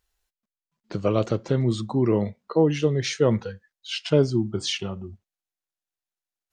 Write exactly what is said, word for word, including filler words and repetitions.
"Dwa lata temu z górą, koło Zielonych Świątek, sczezł bez śladu."